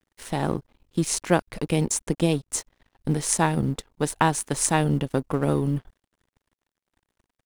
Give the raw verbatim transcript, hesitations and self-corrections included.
fell, he struck against the gate, and the sound was as the sound of a groan.